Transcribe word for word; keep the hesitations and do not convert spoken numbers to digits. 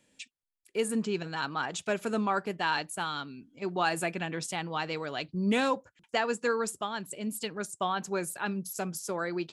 isn't even that much, but for the market that um it was, I can understand why they were like, nope. That was their response. Instant response was, I'm, I'm sorry, we